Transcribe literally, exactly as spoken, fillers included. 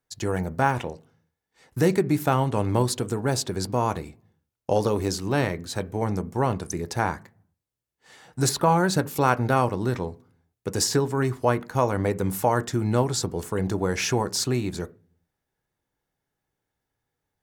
during a battle. They could be found on most of the rest of his body, although his legs had borne the brunt of the attack. The scars had flattened out a little, but the silvery white color made them far too noticeable for him to wear short sleeves or